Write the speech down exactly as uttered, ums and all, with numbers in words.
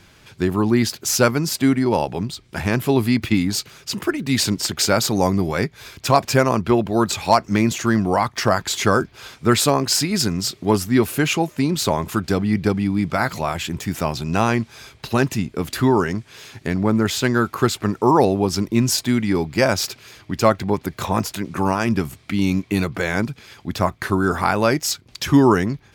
They've released seven studio albums, a handful of E Ps, some pretty decent success along the way. Top ten on Billboard's Hot Mainstream Rock Tracks chart. Their song Seasons was the official theme song for W W E Backlash in two thousand nine. Plenty of touring. And when their singer Crispin Earle was an in-studio guest, we talked about the constant grind of being in a band. We talked career highlights, touring,